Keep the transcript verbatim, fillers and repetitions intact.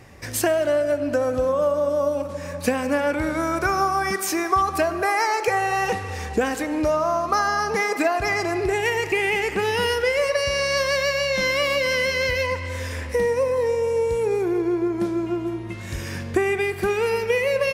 사랑한다고 단 하루도 잊지 못한 내게 아직 너만 기다리는 내게 고민해. Baby 고민해.